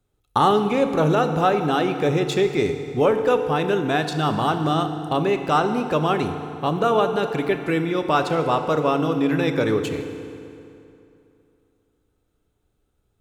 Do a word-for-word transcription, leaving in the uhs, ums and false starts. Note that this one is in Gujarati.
આ અંગે પ્રહલાદભાઈ નાઈ કહે છે કે, વર્લ્ડ કપ ફાઇનલ મેચના માનમાં અમે કાલની કમાણી અમદાવાદના ક્રિકેટ પ્રેમીઓ પાછળ વાપરવાનો નિર્ણય કર્યો છે.